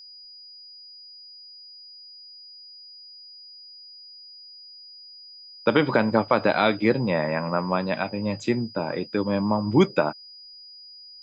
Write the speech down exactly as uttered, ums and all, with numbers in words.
Tapi bukankah pada akhirnya yang namanya artinya cinta itu memang buta?